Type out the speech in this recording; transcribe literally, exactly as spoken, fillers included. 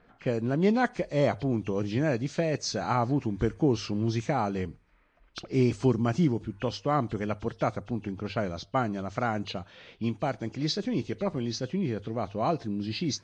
La Mienac è appunto originaria di Fez, ha avuto un percorso musicale e formativo piuttosto ampio che l'ha portata appunto a incrociare la Spagna, la Francia, in parte anche gli Stati Uniti, e proprio negli Stati Uniti ha trovato altri musicisti